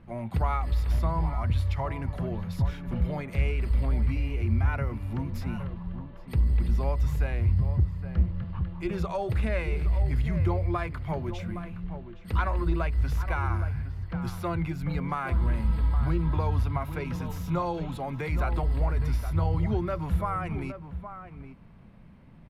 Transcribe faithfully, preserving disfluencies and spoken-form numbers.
on crops, some are just charting a course from point A to point B, a matter of routine. Which is all to say, it is okay if you don't like poetry. I don't really like the sky. The sun gives me a migraine. Wind blows in my face. It snows on days I don't want it to snow. You will never find me